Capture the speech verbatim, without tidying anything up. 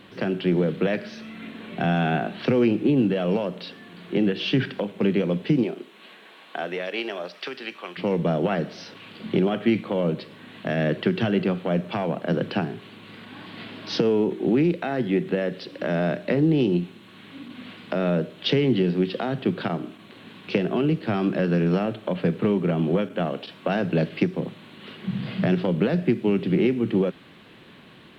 country where blacks uh, throwing in their lot in the shift of political opinion. Uh, the arena was totally controlled by whites in what we called uh, totality of white power at the time. So we argued that uh, any uh, changes which are to come can only come as a result of a program worked out by black people. And for black people to be able to work